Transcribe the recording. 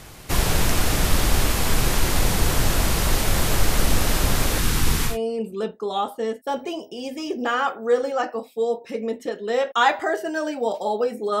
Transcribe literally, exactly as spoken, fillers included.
Lip glosses, something easy, not really like a full pigmented lip. I personally will always love